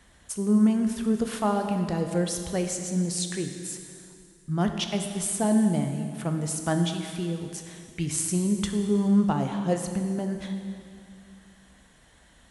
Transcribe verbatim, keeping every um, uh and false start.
looming through the fog in diverse places in the streets, much as the sun may, from the spongy fields, be seen to loom by husbandmen